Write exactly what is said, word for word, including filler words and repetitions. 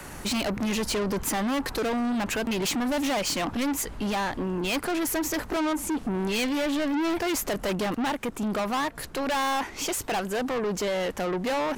później obniżyć ją do ceny, którą na przykład mieliśmy we wrześniu. Więc ja nie korzystam z tych promocji, nie wierzę w nie. To jest strategia marketingowa, która się sprawdza, bo ludzie to lubią.